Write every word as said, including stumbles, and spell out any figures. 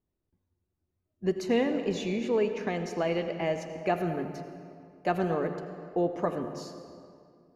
The term is usually translated as government, governorate, or province.